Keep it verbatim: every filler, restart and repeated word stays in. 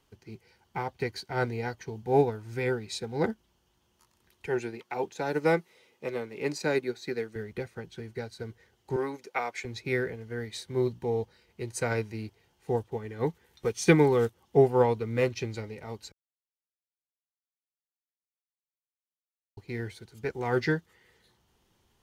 But the optics on the actual bowl are very similar in terms of the outside of them. And on the inside, you'll see they're very different. So you've got some grooved options here and a very smooth bowl inside the four point oh, but similar overall dimensions on the outside here. So it's a bit larger.